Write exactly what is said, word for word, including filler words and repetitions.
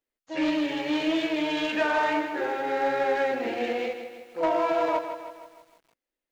Sieh dein König.